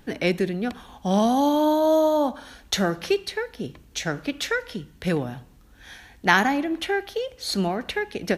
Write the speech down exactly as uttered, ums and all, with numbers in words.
애들은요, 어, turkey, turkey, turkey, turkey 배워요. 나라 이름 turkey, small turkey.